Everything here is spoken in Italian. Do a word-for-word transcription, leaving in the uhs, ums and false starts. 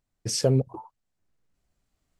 Siamo